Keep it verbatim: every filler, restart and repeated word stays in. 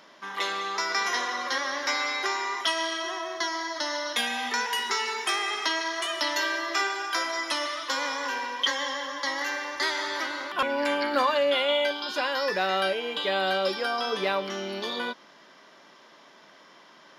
Anh nói em sao đợi chờ vô vòng,